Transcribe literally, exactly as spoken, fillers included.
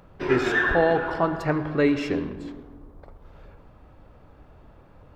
is called contemplation.